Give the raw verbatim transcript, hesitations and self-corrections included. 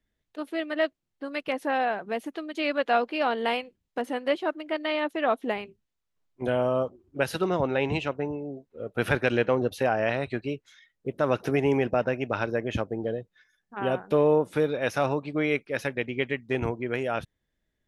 तो फिर मतलब तुम्हें कैसा, वैसे तो मुझे ये बताओ कि ऑनलाइन पसंद है शॉपिंग करना या फिर ऑफलाइन। अ, वैसे तो मैं ऑनलाइन ही शॉपिंग प्रेफर कर लेता हूँ जब से आया है, क्योंकि इतना वक्त भी नहीं मिल पाता कि बाहर जाके शॉपिंग करें। या हाँ। तो फिर ऐसा हो कि कोई एक ऐसा डेडिकेटेड दिन हो कि भाई आज